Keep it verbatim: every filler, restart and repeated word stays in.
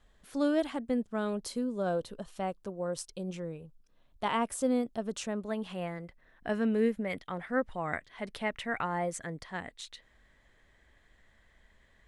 Fluid had been thrown too low to effect the worst injury. The accident of a trembling hand, of a movement on her part, had kept her eyes untouched.